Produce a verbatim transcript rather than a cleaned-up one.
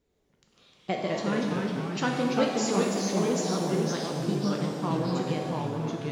At that time, chanting Greek songs always helped unite people and power together.